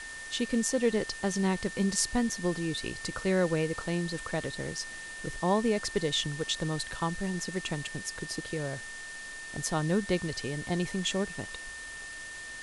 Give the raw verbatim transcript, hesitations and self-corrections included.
She considered it as an act of indispensable duty to clear away the claims of creditors with all the expedition which the most comprehensive retrenchments could secure, and saw no dignity in anything short of it.